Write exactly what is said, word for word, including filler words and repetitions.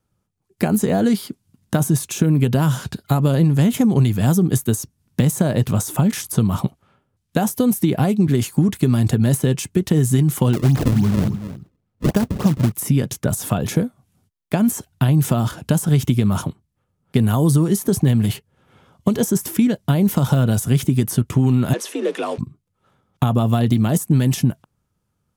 Ganz ehrlich, das ist schön gedacht, aber in welchem Universum ist es besser, etwas falsch zu machen? Lasst uns die eigentlich gut gemeinte Message bitte sinnvoll umformulieren. Statt kompliziert das Falsche, ganz einfach das Richtige machen. Genau so ist es nämlich. Und es ist viel einfacher, das Richtige zu tun, als viele glauben. Aber weil die meisten Menschen